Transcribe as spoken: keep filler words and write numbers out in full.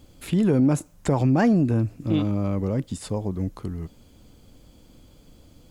Phil Mastermind, mm. euh, voilà, qui sort donc le